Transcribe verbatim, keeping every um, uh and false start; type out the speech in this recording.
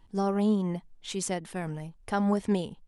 "Laureen," she said firmly, "come with me."